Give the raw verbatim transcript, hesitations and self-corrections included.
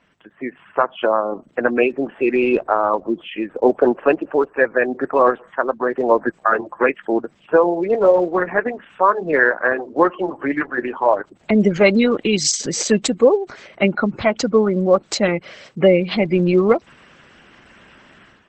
to see such a, an amazing city, uh, which is open twenty-four seven. People are celebrating all the time, great food. So, you know, we're having fun here and working really, really hard. And the venue is suitable and compatible in what uh, they had in Europe?